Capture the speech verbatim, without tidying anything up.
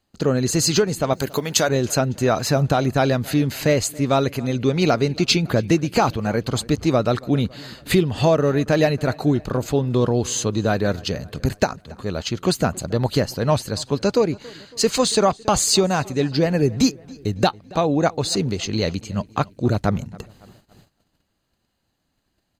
Negli stessi giorni stava per cominciare il Santal Italian Film Festival, che nel duemilaventicinque ha dedicato una retrospettiva ad alcuni film horror italiani, tra cui Profondo Rosso di Dario Argento. Pertanto, in quella circostanza abbiamo chiesto ai nostri ascoltatori se fossero appassionati del genere di e da paura o se invece li evitino accuratamente.